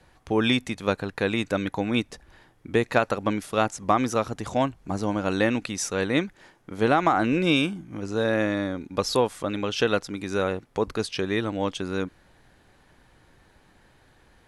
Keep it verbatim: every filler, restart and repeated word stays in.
הפוליטית והכלכלית המקומית בקטר, במפרץ, במזרח התיכון, מה זה אומר עלינו כישראלים, ולמה אני, וזה בסוף אני מרשה לעצמי כי זה הפודקאסט שלי, למרות שזה